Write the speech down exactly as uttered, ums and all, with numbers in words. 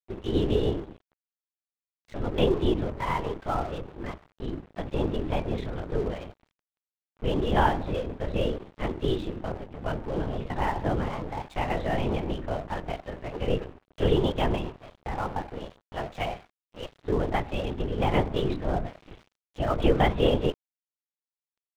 motivi sono venti totali Covid, ma i pazienti infetti sono due. Quindi oggi, così anticipo perché qualcuno mi farà la domanda, c'ha ragione il mio amico Alberto Zangrillo, clinicamente sta roba qui non c'è. E due pazienti, vi garantisco che ho più pazienti